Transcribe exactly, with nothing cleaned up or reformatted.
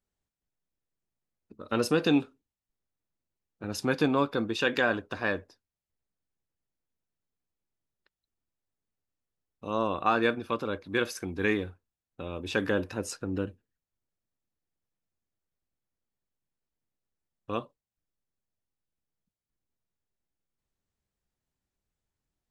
انا سمعت ان انا سمعت ان هو كان بيشجع الاتحاد. اه، قعد يا ابني فترة كبيرة في اسكندرية. آه بيشجع الاتحاد السكندري. اه.